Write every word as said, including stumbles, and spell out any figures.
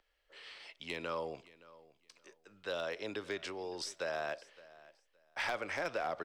You know, the individuals that haven't had the opportunity